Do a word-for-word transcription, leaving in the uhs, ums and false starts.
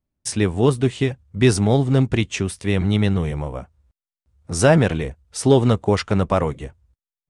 в воздухе безмолвным предчувствием неминуемого. Замерли, словно кошка на пороге.